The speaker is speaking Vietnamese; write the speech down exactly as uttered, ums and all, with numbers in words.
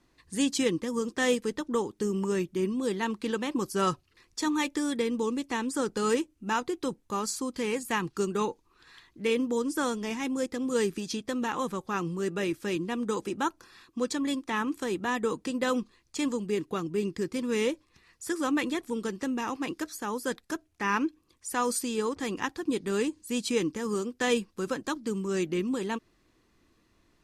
di chuyển theo hướng Tây với tốc độ từ mười đến mười lăm ki lô mét một giờ. Trong hai mươi tư đến bốn mươi tám giờ tới, bão tiếp tục có xu thế giảm cường độ. Đến bốn giờ ngày hai mươi tháng mười, vị trí tâm bão ở vào khoảng mười bảy phẩy năm độ Vĩ Bắc, một trăm lẻ tám phẩy ba độ Kinh Đông trên vùng biển Quảng Bình, Thừa Thiên Huế. Sức gió mạnh nhất vùng gần tâm bão mạnh cấp sáu, giật cấp tám, sau suy yếu thành áp thấp nhiệt đới, di chuyển theo hướng Tây với vận tốc từ mười đến mười lăm